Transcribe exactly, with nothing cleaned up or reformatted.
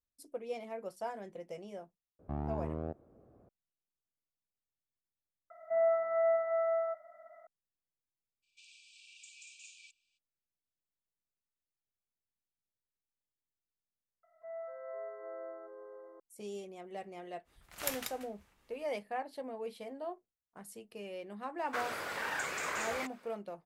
súper bien, es algo sano, entretenido. Está bueno. Sí, ni hablar, ni hablar. Bueno, Samu, te voy a dejar, ya me voy yendo, así que nos hablamos. Nos hablamos pronto.